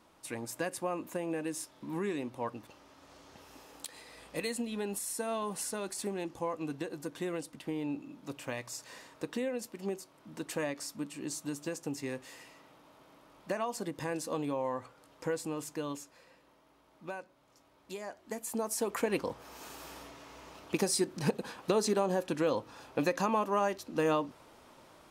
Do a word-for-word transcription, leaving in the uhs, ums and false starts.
strings. That's one thing that is really important. It isn't even so so extremely important, the, the clearance between the tracks. The clearance between the tracks, which is this distance here, that also depends on your personal skills. But yeah, that's not so critical, because you, those you don't have to drill. If they come out right, they are